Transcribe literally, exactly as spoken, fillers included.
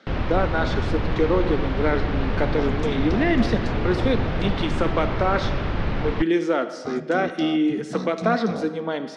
Да, наша все-таки родина, граждане, которыми мы являемся, происходит некий саботаж мобилизации, да, и саботажем занимаемся